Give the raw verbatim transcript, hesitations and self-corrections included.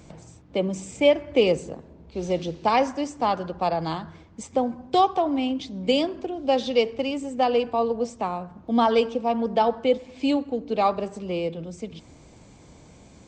temos certeza que os editais do Estado do Paraná estão totalmente dentro das diretrizes da Lei Paulo Gustavo, uma lei que vai mudar o perfil cultural brasileiro no sentido